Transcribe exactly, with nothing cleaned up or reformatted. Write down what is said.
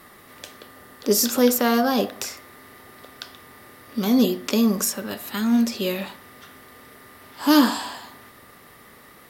This is a place that I liked. Many things have I found here.